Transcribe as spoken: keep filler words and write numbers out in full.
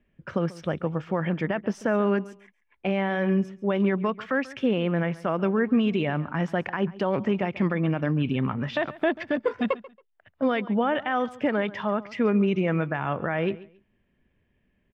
close to like over four hundred episodes. And when your book first came and I saw the word medium, I was like, I don't think I can bring another medium on the show. I'm like, what else can I talk to a medium about, right?